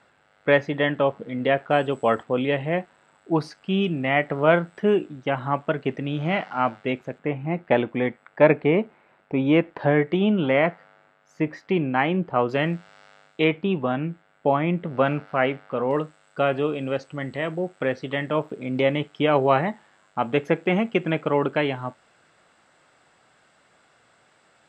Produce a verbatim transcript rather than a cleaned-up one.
President of India का जो portfolio है उसकी नेटवर्थ यहाँ पर कितनी है आप देख सकते हैं कैलकुलेट करके। तो ये thirteen lakh sixty nine thousand eighty one point one five crore का जो इन्वेस्टमेंट है वो प्रेसिडेंट ऑफ इंडिया ने किया हुआ है। आप देख सकते हैं कितने करोड़ का यहाँ